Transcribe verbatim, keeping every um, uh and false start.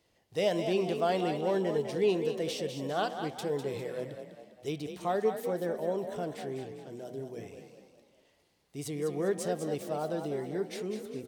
Then, being divinely warned in a dream that they should not return to Herod, they departed for their own country another way. These are your words, Heavenly Father. They are your truth. We